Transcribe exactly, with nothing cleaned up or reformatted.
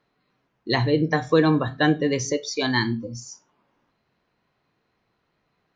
Las ventas fueron bastante decepcionantes.